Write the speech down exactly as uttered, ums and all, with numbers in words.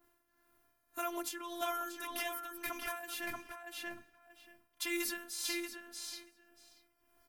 I want you to learn the gift of compassion. Jesus, Jesus.